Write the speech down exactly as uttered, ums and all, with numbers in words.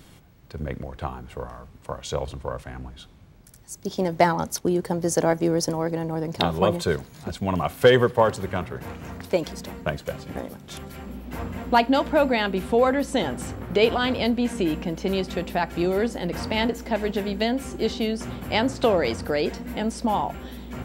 to make more time for, our, for ourselves and for our families. Speaking of balance, will you come visit our viewers in Oregon and Northern California? I'd love to. That's one of my favorite parts of the country. Thank you, Storm. Thanks, Betsy. Very much. Like no program before it or since, Dateline N B C continues to attract viewers and expand its coverage of events, issues, and stories, great and small.